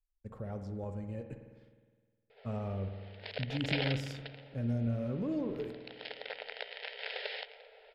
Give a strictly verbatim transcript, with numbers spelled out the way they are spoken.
The crowd's loving it. Uh, G T S, and then a little...